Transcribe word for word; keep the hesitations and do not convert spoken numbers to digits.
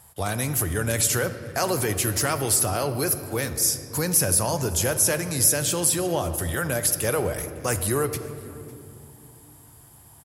Planning for your next trip? Elevate your travel style with Quince. Quince has all the jet-setting essentials you'll want for your next getaway, like Europe.